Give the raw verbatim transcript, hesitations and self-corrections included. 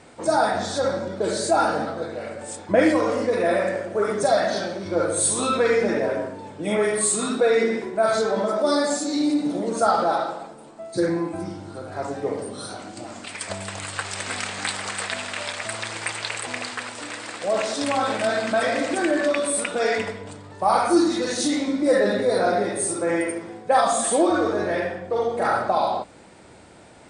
战胜一个善良的人，没有一个人会战胜一个慈悲的人，因为慈悲那是我们观世音菩萨的真谛和它的永恒啊！我希望你们每一个人都慈悲，把自己的心变得越来越慈悲，让所有的人都感到